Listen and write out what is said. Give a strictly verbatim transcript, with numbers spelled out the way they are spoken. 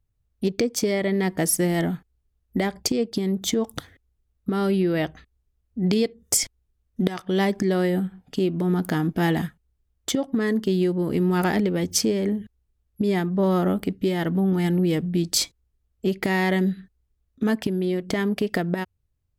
ite cere nakasero dak tye i kin cuk ma oywek dit dok lac loyo ki i boma Kampala. Cuk man kiyubo i mwaka alip acel mia aboro ki pyera abongwen wiye abic i kare ma kimiyo tam ki kabaka.